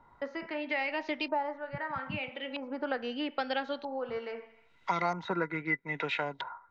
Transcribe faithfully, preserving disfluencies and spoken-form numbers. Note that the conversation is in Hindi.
जैसे कहीं जाएगा सिटी पैलेस वगैरह, वहां की एंट्री फीस भी तो लगेगी, पंद्रह सौ तू वो ले ले। आराम से लगेगी इतनी तो शायद।